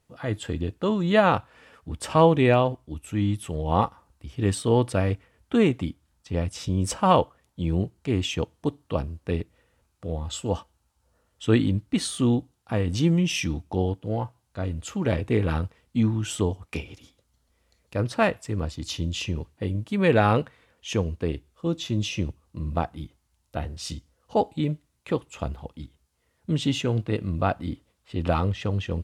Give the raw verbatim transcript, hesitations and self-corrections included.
爱找到倒位啊，有草料、有水泉，伫迄个所在对伫这个青草杨继续不断地搬徙，所以因必须爱忍受孤单，甲因厝内底人有所隔离。兼且这嘛是亲像现今的人，上帝好亲像毋捌伊，但是福音却传互伊。毋是上帝毋捌伊，是人常常